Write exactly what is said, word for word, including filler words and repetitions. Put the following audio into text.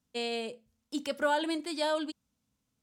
eh, y que probablemente ya olvidé